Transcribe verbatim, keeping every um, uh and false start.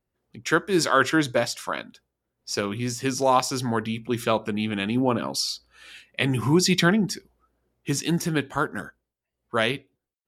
Like, Trip is Archer's best friend. So he's, his loss is more deeply felt than even anyone else. And who is he turning to? His intimate partner, right?